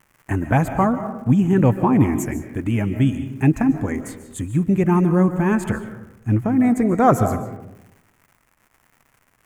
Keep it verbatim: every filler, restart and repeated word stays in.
And the best part? We handle financing, the D M V, and templates, so you can get on the road faster. And financing with us is a